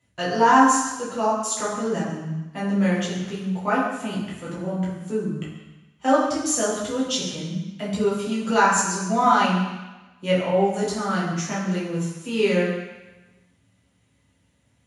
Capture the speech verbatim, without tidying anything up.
At last the clock struck eleven, and the merchant, being quite faint for the want of food, helped himself to a chicken and to a few glasses of wine, yet all the time trembling with fear.